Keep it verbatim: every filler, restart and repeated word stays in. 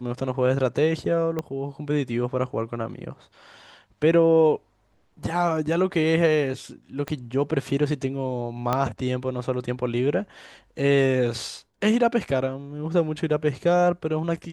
Me gustan los juegos de estrategia o los juegos competitivos para jugar con amigos. Pero ya, ya lo que es, lo que yo prefiero si tengo más tiempo, no solo tiempo libre, es, es ir a pescar. Me gusta mucho ir a pescar, pero es una actividad